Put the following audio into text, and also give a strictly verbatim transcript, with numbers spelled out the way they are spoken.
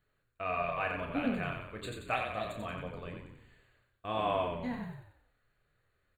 uh, item on that mm. account, which is that that's mind-boggling. Um, yeah.